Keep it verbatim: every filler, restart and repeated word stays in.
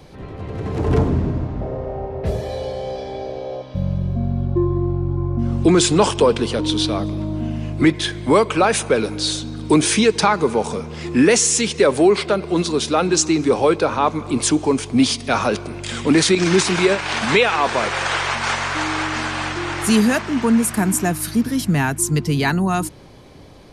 Um es noch deutlicher zu sagen, mit Work-Life-Balance und Vier-Tage-Woche lässt sich der Wohlstand unseres Landes, den wir heute haben, in Zukunft nicht erhalten. Und deswegen müssen wir mehr arbeiten. Sie hörten Bundeskanzler Friedrich Merz Mitte Januar